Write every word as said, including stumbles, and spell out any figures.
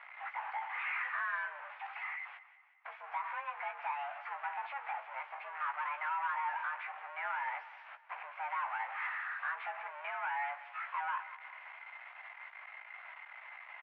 Um, it's definitely a good day to look at your business if you have one. I know a lot of entrepreneurs, I can say that word, entrepreneurs, I love...